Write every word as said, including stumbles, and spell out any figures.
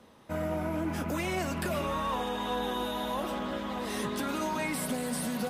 We'll go through the wastelands, through the